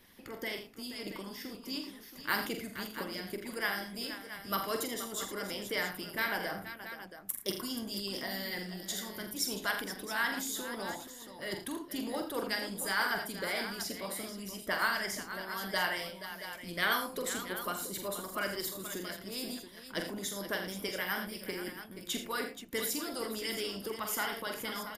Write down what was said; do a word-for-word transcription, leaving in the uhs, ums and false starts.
protetti, riconosciuti, anche più piccoli, anche più grandi, ma poi ce ne sono sicuramente anche in Canada, e quindi ehm, ci sono tantissimi parchi naturali, sono eh, tutti molto organizzati, belli, si possono visitare, si può andare in auto, si, può fa- si possono fare delle escursioni a piedi, alcuni sono talmente grandi che ci puoi persino dormire dentro, passare qualche notte